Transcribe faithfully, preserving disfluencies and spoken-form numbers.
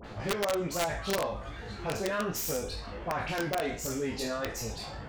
Who Owned Their Club has been answered by Ken Bates and Leeds United.